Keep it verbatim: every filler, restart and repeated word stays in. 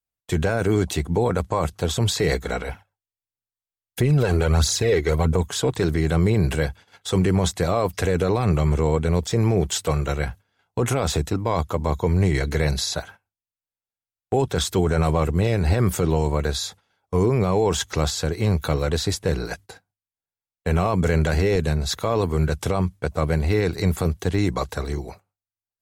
Ty där utgick båda parter som segrare. Finländarnas seger var dock så tillvida mindre som de måste avträda landområden åt sin motståndare och dra sig tillbaka bakom nya gränser. Återstoden av armén hemförlovades och unga årsklasser inkallades istället. Den avbrända heden skalv under trampet av en hel infanteribataljon.